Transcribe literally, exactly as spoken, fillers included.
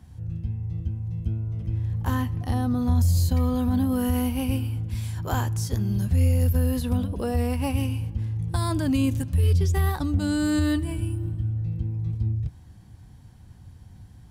I am a lost soul, I run away, watching the rivers roll away, underneath the bridges that I'm burning.